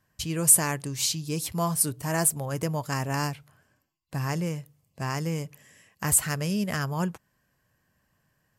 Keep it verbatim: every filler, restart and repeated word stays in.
شیر و سردوشی یک ماه زودتر از موعد مقرر. بله، بله، از همه این اعمال